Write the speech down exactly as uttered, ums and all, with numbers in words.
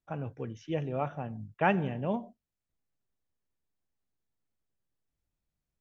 a los policías le bajan caña, ¿no?